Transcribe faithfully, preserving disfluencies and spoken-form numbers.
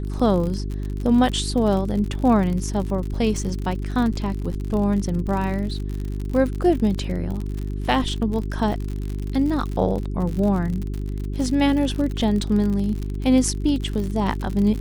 clothes, though much soiled and torn in several places by contact with thorns and briars, were of good material, fashionable cut, and not old or worn. His manners were gentlemanly, and his speech was that of an